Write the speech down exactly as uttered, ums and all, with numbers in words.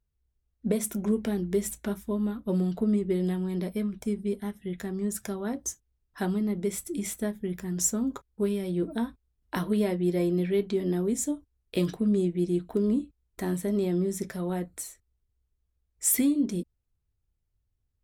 Best Group and Best Performer omu nkumi ibiri na mwenda M T V Africa Music Awards hamwe na Best East African Song Where You Are ahu yabaire aine Radio na Weasel enkumi ibiri ikumi Tanzania Music Awards. Cindy